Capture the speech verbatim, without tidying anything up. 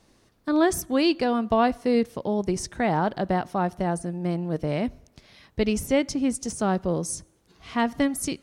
Unless we go and buy food for all this crowd, about five thousand men were there. But he said to his disciples, have them sit